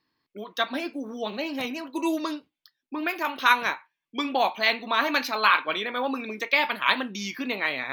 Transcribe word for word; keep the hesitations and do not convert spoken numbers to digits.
กูจะไม่ให้กูห่วงได้ยังไงเนี่ยกูดูมึงมึงแม่งทำพังอ่ะมึงบอกแพลนกูมาให้มันฉลาดกว่านี้ได้ไหมว่ามึงมึงจะแก้ปัญหาให้มันดีขึ้นยังไงอ่ะ